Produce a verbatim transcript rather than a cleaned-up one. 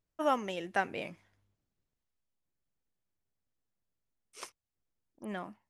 dos mil también. No.